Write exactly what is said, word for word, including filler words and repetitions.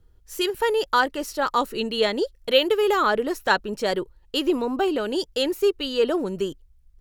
Symphony orchestra of ఇండియాని రెండువేల ఆరులో స్థాపించారు, ఇది ముంబైలోని ఎన్సిపిఏలో ఉంది.